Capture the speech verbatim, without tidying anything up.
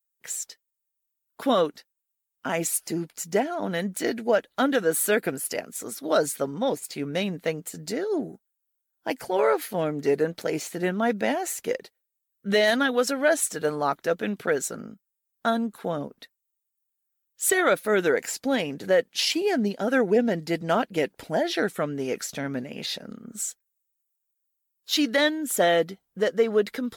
Next, quote, I stooped down and did what, under the circumstances, was the most humane thing to do. I chloroformed it and placed it in my basket. Then I was arrested and locked up in prison. Unquote. Sarah further explained that she and the other women did not get pleasure from the exterminations. She then said that they would complete